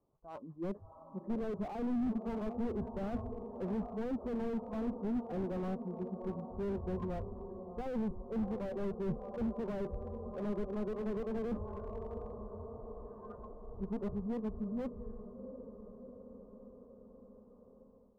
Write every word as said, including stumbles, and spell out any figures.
Jetzt, okay Leute, eine Minute vom Raketen ist das. Es ist zwölf Uhr neunundzwanzig, einigermaßen die Position, ich denke mal, da ist es unbereit, Leute, unbereit. Oh mein Gott, oh mein Gott, oh mein Gott, oh mein Gott. Wie gut, was ist hier, was ist hier?